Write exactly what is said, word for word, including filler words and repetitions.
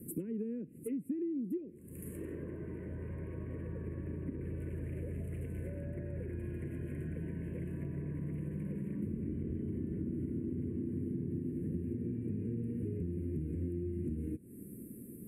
Snyder et Céline Dion.